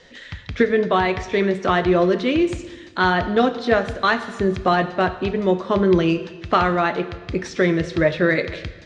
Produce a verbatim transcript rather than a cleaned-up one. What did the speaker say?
driven by extremist ideologies, uh, not just ISIS-inspired, but even more commonly, far-right extremist rhetoric.